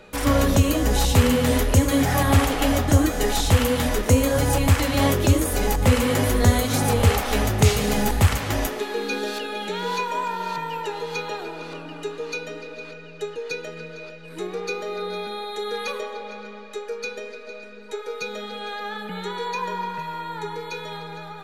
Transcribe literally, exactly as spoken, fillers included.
Твої душі і нехай ідуть дощі, ти летіти в які світи, знаєш тільки ти.